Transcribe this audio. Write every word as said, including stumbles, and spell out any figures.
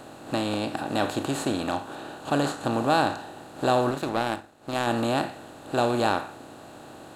ในแนวคิดที่สี่เนาะพอเลยสมมุติว่าเรารู้สึกว่างานเนี้ยเราอยาก